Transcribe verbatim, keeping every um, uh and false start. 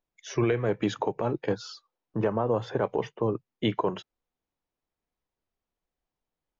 Su lema episcopal es: "Llamado a ser apóstol y cons.